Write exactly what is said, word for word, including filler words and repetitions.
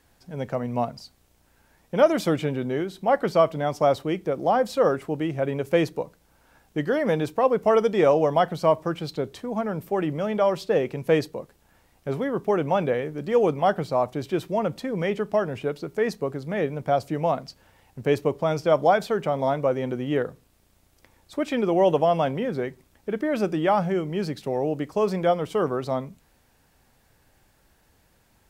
in the coming months. In other search engine news, Microsoft announced last week that Live Search will be heading to Facebook. The agreement is probably part of the deal where Microsoft purchased a two hundred forty million dollars stake in Facebook. As we reported Monday, the deal with Microsoft is just one of two major partnerships that Facebook has made in the past few months, and Facebook plans to have Live Search online by the end of the year. Switching to the world of online music, it appears that the Yahoo Music Store will be closing down their servers on